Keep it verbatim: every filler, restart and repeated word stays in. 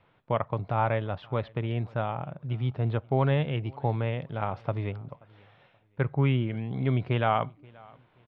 può raccontare la sua esperienza di vita in Giappone e di come la sta vivendo. Per cui io, Michela,